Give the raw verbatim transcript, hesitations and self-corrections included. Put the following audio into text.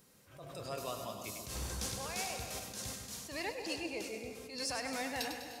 अब तो हर बात मानती थी। सवेरा भी ठीक ही कहती थी, ये जो सारे मर्द है ना